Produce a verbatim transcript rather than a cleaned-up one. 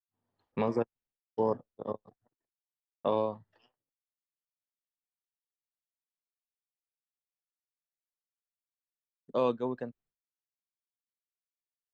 مظهر كبار. اه. اه. اه الجو كان.